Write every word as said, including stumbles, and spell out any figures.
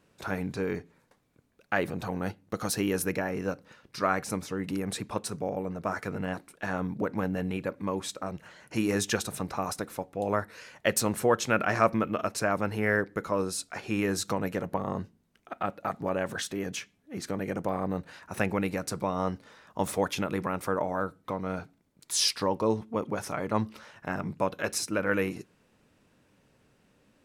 down to Ivan Toney, because he is the guy that drags them through games. He puts the ball in the back of the net um, when they need it most, and he is just a fantastic footballer. It's unfortunate I have him at seven here because he is going to get a ban at, at whatever stage. He's going to get a ban, and I think when he gets a ban, unfortunately Brentford are going to struggle with, without him. Um, but it's literally